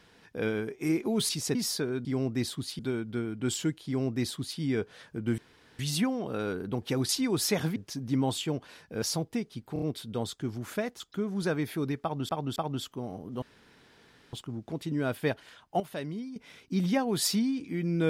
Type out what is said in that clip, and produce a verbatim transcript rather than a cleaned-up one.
Euh, et aussi celles qui ont des soucis de, de, de ceux qui ont des soucis de vision. Euh, donc il y a aussi au service dimension euh, santé qui compte dans ce que vous faites, que vous avez fait au départ de, de, de, de ce qu'on... Dans ce que vous continuez à faire en famille. Il y a aussi une